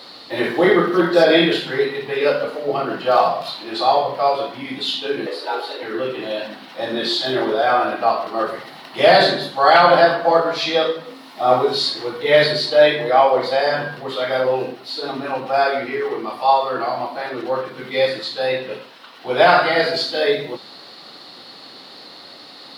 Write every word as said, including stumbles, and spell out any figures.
And if we recruit that industry, it could be up to four hundred jobs. And it's all because of you, the students that I'm sitting here looking at in this center with Alan and Doctor Murphy. Gadsden's proud to have a partnership uh, with, with Gadsden State. We always have. Of course, I got a little sentimental value here with my father and all my family working through Gadsden State. But without Gadsden State,